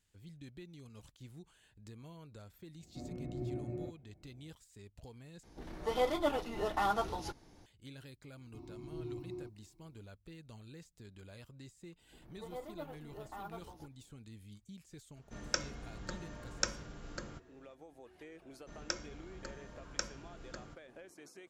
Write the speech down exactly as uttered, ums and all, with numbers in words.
ville de Beni au Nord Kivu demande à Félix Tshisekedi Tshilombo de tenir ses promesses. Il réclame notamment le rétablissement de la paix dans l'est de la R D C, mais aussi l'amélioration de leurs conditions de vie. Ils se sont confiés à Dylan Kassasi. Nous l'avons voté, nous attendons de lui le rétablissement de la paix. Et c'est ce